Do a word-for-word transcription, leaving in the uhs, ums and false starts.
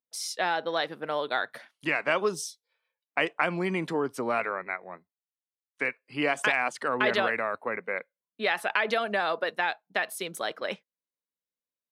uh, The Life of an Oligarch. Yeah, that was... I, I'm leaning towards the latter on that one. That he has to I, ask, are we I on radar quite a bit? Yes, I don't know, but that, that seems likely.